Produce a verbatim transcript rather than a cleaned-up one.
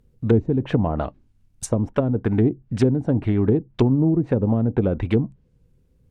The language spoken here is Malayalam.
ദശലക്ഷമാണ്. സംസ്ഥാനത്തിൻ്റെ ജനസംഖ്യയുടെ തൊണ്ണൂറ് ശതമാനത്തിലധികം